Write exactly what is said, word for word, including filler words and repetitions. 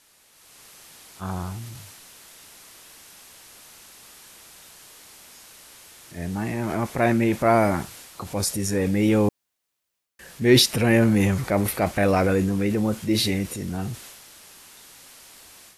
Ah. É, mas é uma praia meio pra. Que eu posso dizer, meio. Meio estranha mesmo. Acaba ficar pelado ali no meio de um monte de gente, não.